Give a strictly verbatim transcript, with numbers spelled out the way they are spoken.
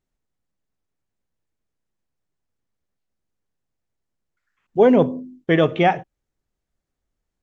Bueno, pero que, ha-